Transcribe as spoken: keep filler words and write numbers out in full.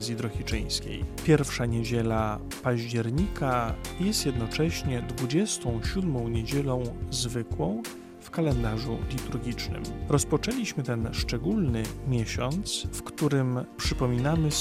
Drohiczyńskiej. Pierwsza niedziela października jest jednocześnie dwudziestą siódmą niedzielą zwykłą w kalendarzu liturgicznym. Rozpoczęliśmy ten szczególny miesiąc, w którym przypominamy